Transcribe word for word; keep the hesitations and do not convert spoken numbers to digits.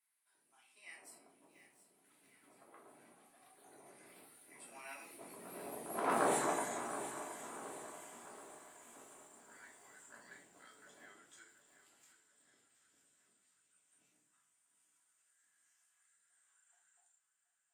A hint, hint, hint. Here's one of them.